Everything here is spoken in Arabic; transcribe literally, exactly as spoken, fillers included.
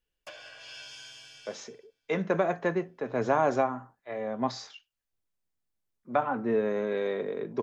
بس إمتى بقى ابتدت تتزعزع آآ مصر؟ بعد